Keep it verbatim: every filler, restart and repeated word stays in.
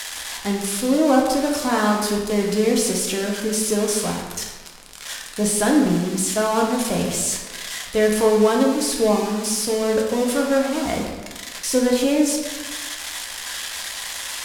and flew up to the clouds with their dear sister who still slept. The sunbeams fell on her face, therefore one of the swans soared over her head, so that his